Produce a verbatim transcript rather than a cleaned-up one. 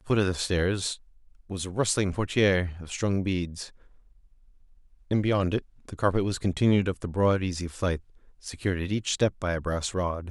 foot of the stairs was a rustling portiere of strung beads, and beyond it the carpet was continued up the broad, easy flight, secured at each step by a brass rod.